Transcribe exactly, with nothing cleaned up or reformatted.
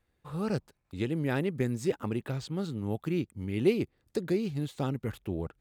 حٲرتھ ییٚلہ میانہ بیٚنٛزِ امریکہس منٛز نوکری میلیے تہٕ گٔیۍ ہنٛدوستان پیٹھٕ تور۔